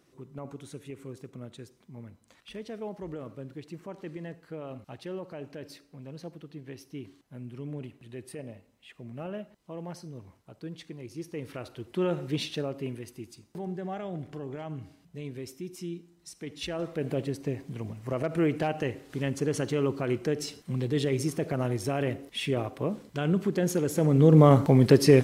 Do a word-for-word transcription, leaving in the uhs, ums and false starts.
n-au putut să fie folosite până în acest moment. Și aici avem o problemă, pentru că știm foarte bine că acele localități unde nu s-a putut investi în drumuri județene și comunale au rămas în urmă. Atunci când există infrastructură, vin și celelalte investiții. Vom demara un program de investiții special pentru aceste drumuri. Vor avea prioritate, bineînțeles, acele localități unde deja există canalizare și apă, dar nu putem să lăsăm în urmă comunitățile